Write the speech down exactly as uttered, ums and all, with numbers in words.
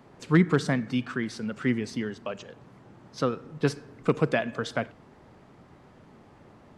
three percent decrease in the previous year's budget. So just to put that in perspective.